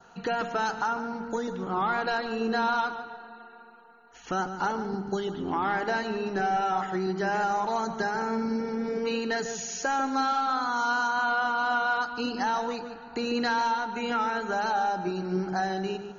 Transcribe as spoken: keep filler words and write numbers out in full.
فأمطر علينا فأمطر علينا حجارة من السماء أو ائتنا بعذاب أليم